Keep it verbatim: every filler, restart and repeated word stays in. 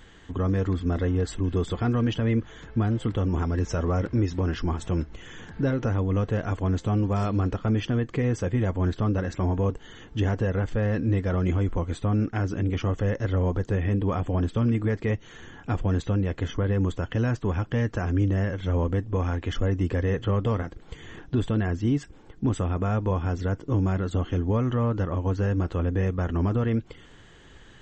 پروگرام روزمره سرود و سخن را میشنویم. من سلطان محمد سرور میزبان شما هستم. در تحولات افغانستان و منطقه میشنوید که سفیر افغانستان در اسلام آباد جهت رفع نگرانی های پاکستان از انکشاف روابط هند و افغانستان میگوید که افغانستان یک کشور مستقل است و حق تأمین روابط با هر کشور دیگر را دارد. دوستان عزیز، مصاحبه با حضرت عمر زاخیلوال را در آغاز مطالب برنامه داریم.